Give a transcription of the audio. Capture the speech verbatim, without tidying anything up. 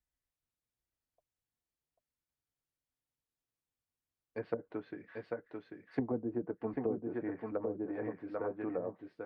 Exacto, sí, exacto, sí. cincuenta y siete punto ocho, sí, la mayoría de gente está de tu lado.